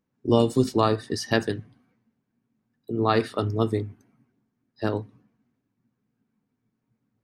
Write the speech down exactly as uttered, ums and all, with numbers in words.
Love with life is heaven, and life unloving, hell.